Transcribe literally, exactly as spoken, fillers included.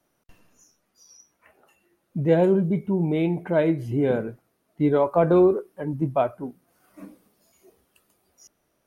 There will be two main tribes here, the Rocaador and the Batu.